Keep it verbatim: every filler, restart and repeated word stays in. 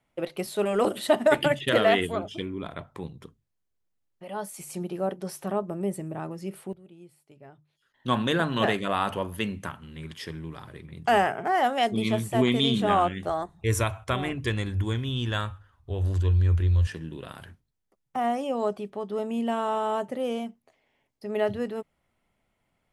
perché solo loro c'avevano Perché il ce l'aveva il telefono. cellulare, appunto. Però sì, sì, mi ricordo sta roba, a me sembrava così futuristica. No, me l'hanno Eh, regalato a venti anni il cellulare, i miei eh, genitori. eh, a me a Nel duemila, eh, diciassette diciotto. Mm. esattamente nel duemila ho avuto il mio primo cellulare. Eh, io tipo duemilatré, duemiladue,